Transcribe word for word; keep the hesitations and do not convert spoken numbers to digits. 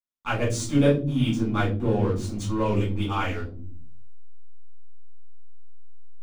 I had stood at ease in my door since rolling the iron.